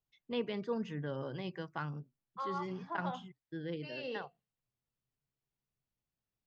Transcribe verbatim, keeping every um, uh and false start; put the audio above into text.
那边种植的那个防，就是防哦，治之类的那种。对，